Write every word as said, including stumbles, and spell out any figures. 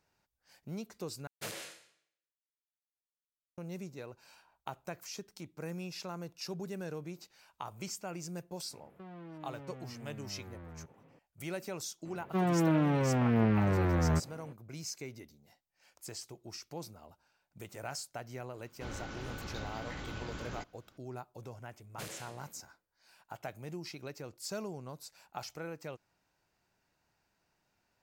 Nikto z nás to nevidel a tak všetky premýšľame, čo budeme robiť a vystali sme poslov. Ale to už medúšik nepočul. Vyletel z úľa ako vystrelený z prachu a rozletel sa smerom k blízkej dedine. Cestu už poznal, veď raz tadiaľ letel za úľom včelárov, keď bolo treba od úľa odohnať Maca Laca. A tak medúšik letel celú noc, až preletel